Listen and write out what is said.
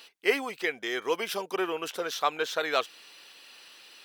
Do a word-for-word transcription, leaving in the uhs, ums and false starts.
এই উইকেন্ডে রবি শঙ্করের অনুষ্ঠানের সামনের সারির